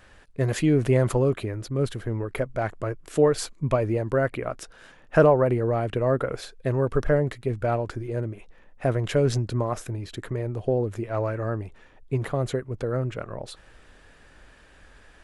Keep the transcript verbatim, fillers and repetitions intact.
and a few of the Amphilochians, most of whom were kept back by force by the Ambraciots, had already arrived at Argos, and were preparing to give battle to the enemy, having chosen Demosthenes to command the whole of the allied army, in concert with their own generals.